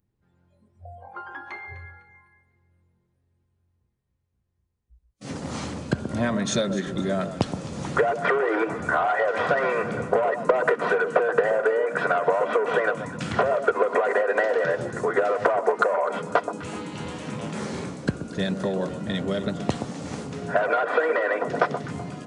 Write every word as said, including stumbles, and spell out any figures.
How many subjects we got? Got three. I have seen white buckets that appear to have eggs, and I've also seen a tub that looked like it had an egg in it. We got a probable cause. ten four. Any weapons? Have not seen any.